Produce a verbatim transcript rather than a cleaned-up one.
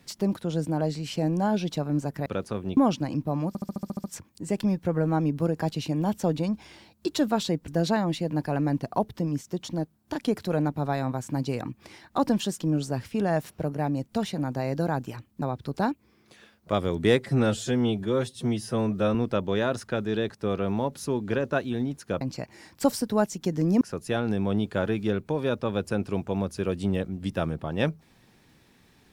tym, którzy znaleźli się na życiowym zakręcie. Pracownik. Można im pomóc. Z jakimi problemami borykacie się na co dzień i czy w waszej zdarzają się jednak elementy optymistyczne, takie, które napawają was nadzieją. O tym wszystkim już za chwilę w programie To się nadaje do radia. Na Łaptuta. Paweł Bieg. Naszymi gośćmi są Danuta Bojarska, dyrektor mopsu, Greta Ilnicka. Co w sytuacji, kiedy nie... Socjalny, Monika Rygiel, Powiatowe Centrum Pomocy Rodzinie. Witamy panie.